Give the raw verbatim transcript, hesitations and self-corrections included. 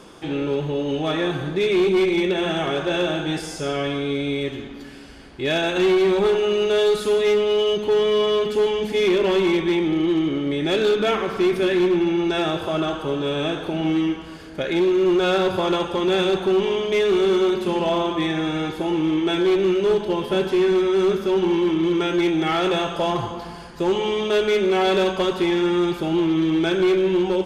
ويهديه إلى عذاب السعير. يا أيها الناس إن كنتم في ريب من البعث فإنا خلقناكم فإنا خلقناكم من تراب ثم من نطفة ثم من علقة ثم من علقة ثم من